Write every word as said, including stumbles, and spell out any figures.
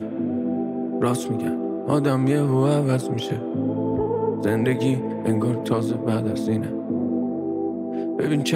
راست میگن آدم یه هو عوض میشه، زندگی انگار تازه بعد از اینه. ببین